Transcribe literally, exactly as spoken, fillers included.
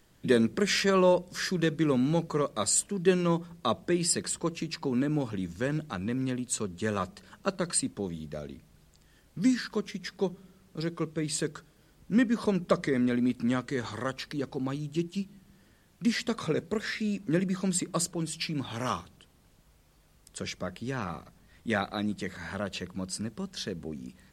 Den pršelo, všude bylo mokro a studeno a pejsek s kočičkou nemohli ven a neměli co dělat a tak si povídali. Víš, kočičko, řekl pejsek, my bychom také měli mít nějaké hračky, jako mají děti. Když takhle prší, měli bychom si aspoň s čím hrát. Což pak já, já ani těch hraček moc nepotřebuji,